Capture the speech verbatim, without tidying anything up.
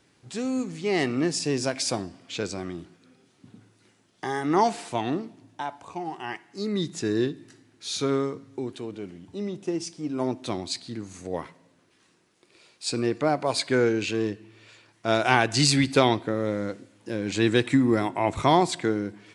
D'où viennent ces accents, chers amis? Un enfant apprend à imiter ceux autour de lui, imiter ce qu'il entend, ce qu'il voit. Ce n'est pas parce que j'ai, euh, à dix-huit ans que euh, j'ai vécu en, en France que